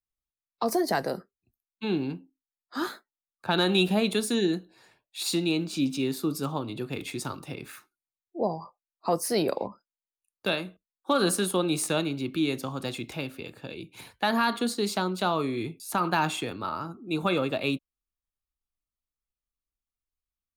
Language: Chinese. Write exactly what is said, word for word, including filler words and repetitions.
哦，真的假的？嗯。啊？可能你可以就是十年级结束之后，你就可以去上 TAFE。哇，好自由哦。对，或者是说你十二年级毕业之后再去 TAFE 也可以，但它就是相较于上大学嘛，你会有一个 A